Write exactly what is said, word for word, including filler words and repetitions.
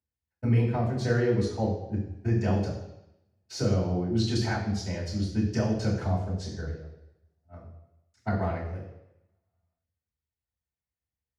The main conference area was called the, the Delta. So it was just happenstance. It was the Delta conference area, um, ironically.